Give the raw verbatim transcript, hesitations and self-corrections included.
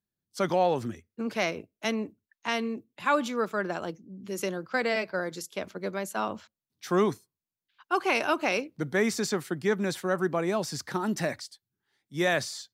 It's like all of me. Okay. And and how would you refer to that? Like this inner critic, or I just can't forgive myself? Truth. Okay, okay. The basis of forgiveness for everybody else is context. Yes,